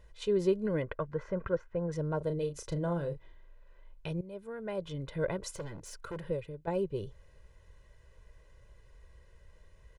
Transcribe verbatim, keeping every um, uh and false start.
She was ignorant of the simplest things a mother needs to know, and never imagined her abstinence could hurt her baby.